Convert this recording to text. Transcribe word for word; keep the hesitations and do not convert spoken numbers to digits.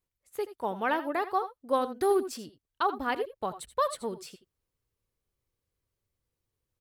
ସେ କମଳା ଗୁଡ଼ାକ ଗନ୍ଧଉଚି ଆଉ ଭାରି ପଚ୍ ପଚ୍ ହଉଛି ।